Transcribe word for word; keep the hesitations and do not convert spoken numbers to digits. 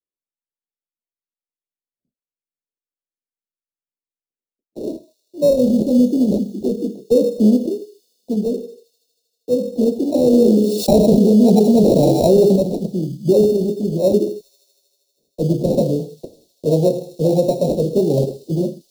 Não, justamente isso. Eu fico, eu fico, entendeu? Eu fico, mas aí eu fico, não vou começar. Aí eu começo a assistir dois, três episódios, é de acabou. Eu vou, eu vou voltar pra série que eu gosto, entendeu?